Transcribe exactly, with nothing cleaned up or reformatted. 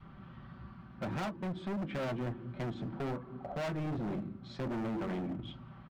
The Heartbeat Supercharger can support quite easily seven litre engines.